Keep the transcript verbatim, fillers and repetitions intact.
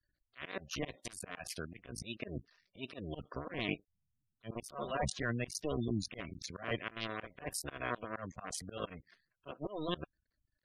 abject disaster because he can he can look great, and we saw last year, and they still lose games, right? I mean, like, that's not out of the realm possibility. But Will Levis,